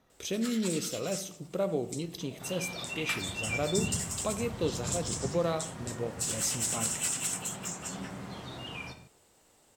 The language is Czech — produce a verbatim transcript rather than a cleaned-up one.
Přemění-li se les úpravou vnitřních cest a pěšin v zahradu, pak je to zahradní obora nebo lesní park.